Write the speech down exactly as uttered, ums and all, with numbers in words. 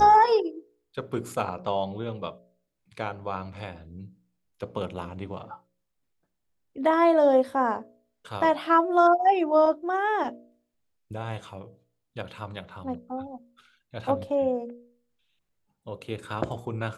ยจะปรึกษาตองเรื่องแบบการวางแผนจะเปิดร้านดีกว่าได้เลยค่ะแต่ครับทำเลยเวิร์กมากได้ครับอยากทำอยากทไม่ก็ำอยากโอเคทำโอเคครับขอบคุณนะ